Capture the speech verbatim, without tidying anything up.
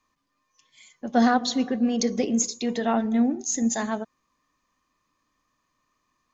Perhaps we could meet at the Institute around noon, since I have a